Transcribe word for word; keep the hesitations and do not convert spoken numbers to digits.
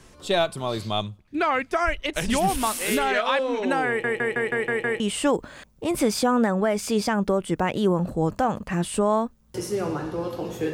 Shout out to Molly's mum. No, don't. It's your mum. No, I'm no. 艺术，因此希望能为系上多举办艺文活动。他说，其实有蛮多同学